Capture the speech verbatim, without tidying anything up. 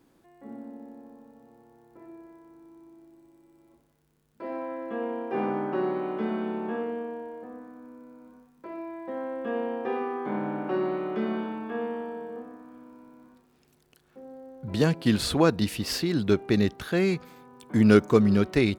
Bien qu'il soit difficile de pénétrer une communauté